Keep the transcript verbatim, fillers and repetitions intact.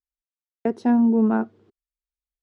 Ya Canggu Mak